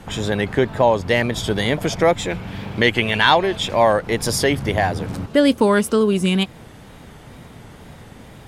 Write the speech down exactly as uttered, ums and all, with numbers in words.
And it could cause damage to the infrastructure, making an outage, or it's a safety hazard. Billy Forrest, the Louisiana